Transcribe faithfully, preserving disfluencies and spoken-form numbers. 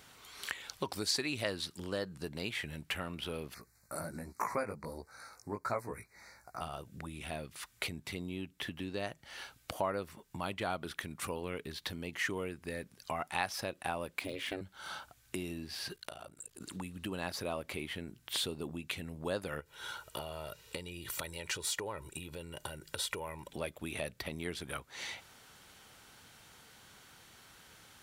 Look, the city has led the nation in terms of an incredible recovery. Uh, we have continued to do that. Part of my job as controller is to make sure that our asset allocation is uh, we do an asset allocation so that we can weather uh, any financial storm, even an, a storm like we had ten years ago.